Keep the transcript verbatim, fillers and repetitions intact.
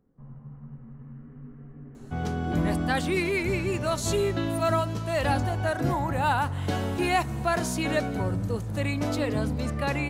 Un estallido sin fronteras de ternura y esparciré por tus trincheras mis caricias.